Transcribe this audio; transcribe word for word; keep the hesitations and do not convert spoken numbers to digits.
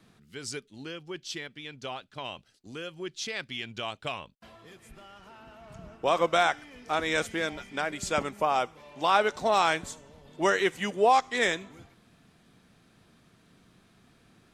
Visit live with champion dot com. live with champion dot com. Welcome back on E S P N ninety-seven point five. Live at Klein's, where if you walk in,